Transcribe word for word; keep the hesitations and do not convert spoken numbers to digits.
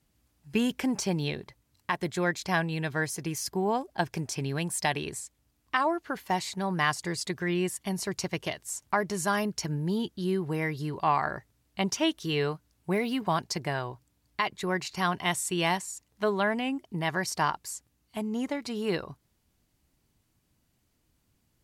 Be continued at the Georgetown University School of Continuing Studies. Our professional master's degrees and certificates are designed to meet you where you are and take you where you want to go. At Georgetown S C S, the learning never stops, and neither do you.